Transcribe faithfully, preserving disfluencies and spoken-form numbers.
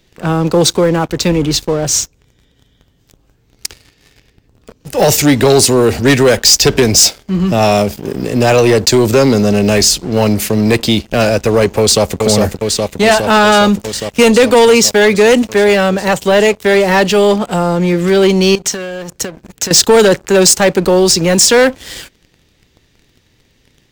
um, goal-scoring opportunities for us. All three goals were redirects, tip-ins. Mm-hmm. uh, Natalie had two of them, and then a nice one from Nikki uh, at the right post off a corner. Post off, yeah, post off, um, post off, again, their goalie's very good, very um, athletic, very agile. Um, you really need to to, to score the, those type of goals against her.